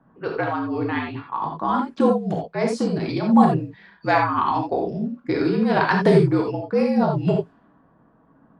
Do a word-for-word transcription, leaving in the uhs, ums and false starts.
Được rằng là người này họ có chung một cái suy nghĩ giống mình và họ cũng, kiểu giống như là, anh tìm được một cái, ơ, mục